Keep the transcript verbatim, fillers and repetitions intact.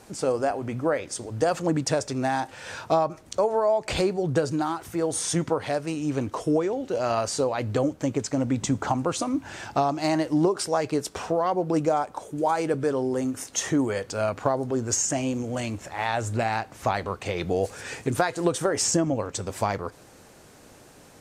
So that would be great. So we'll definitely be testing that. Um, overall, cable does not feel super heavy, even coiled, uh, so I don't think it's going to be too cumbersome. Um, and it looks like it's probably got quite a bit of length to it, uh, probably the same length as that fiber cable. In fact, it looks very similar to the fiber